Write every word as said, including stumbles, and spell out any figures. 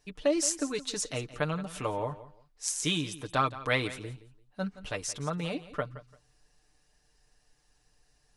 He placed the witch's apron on the floor, seized the dog bravely, and placed him on the apron.